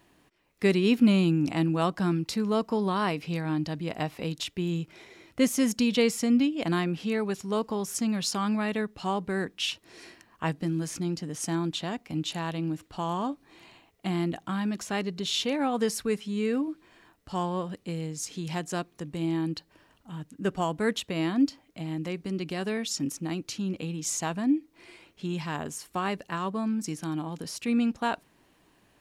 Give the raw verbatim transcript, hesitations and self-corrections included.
Good evening and welcome to Local Live here on W F H B. This is D J Cindy and I'm here with local singer-songwriter Paul Birch. I've been listening to the sound check and chatting with Paul, and I'm excited to share all this with you. Paul is, he heads up the band, uh, the Paul Birch Band, and they've been together since nineteen eighty-seven. He has five albums. He's on all the streaming platforms.